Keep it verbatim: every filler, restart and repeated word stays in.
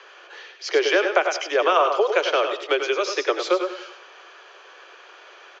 Ce que j'aime particulièrement, entre autres à Chambly, tu me le diras si c'est comme ça,